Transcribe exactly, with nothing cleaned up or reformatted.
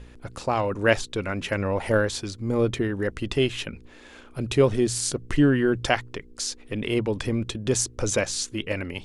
A cloud rested on General Harris's military reputation until his superior tactics enabled him to dispossess the enemy.